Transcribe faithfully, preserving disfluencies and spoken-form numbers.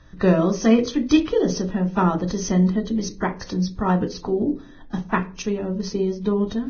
Girls say it's ridiculous of her father to send her to Miss Braxton's private school, a factory overseer's daughter.